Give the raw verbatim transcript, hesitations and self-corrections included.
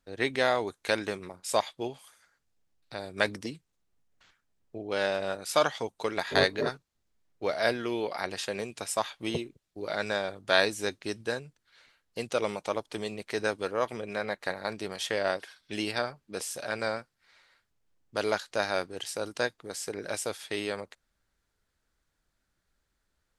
رجع واتكلم مع صاحبه آه، مجدي، وصرحه بكل حاجة، وقال له علشان انت صاحبي وانا بعزك جدا. انت لما طلبت مني كده بالرغم ان انا كان عندي مشاعر ليها، بس انا بلغتها برسالتك، بس للأسف هي ما